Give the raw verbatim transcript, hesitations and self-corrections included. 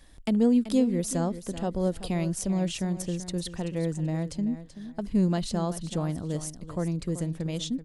And will you give yourself the trouble of carrying similar assurances to his creditors in Meryton, of whom I shall subjoin a list according to his information?